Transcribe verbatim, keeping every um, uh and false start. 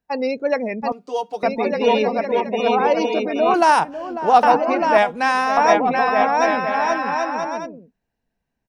อันนี้ก็ยังเห็นทำตัวปกติดีปกติดีใครจะไปรู้ล่ะว่าเขาคิดแบบนั้นแบบนั้น